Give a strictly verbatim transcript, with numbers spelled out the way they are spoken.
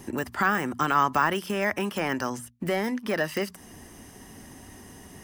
with Prime on all body care and candles. Then get a fifty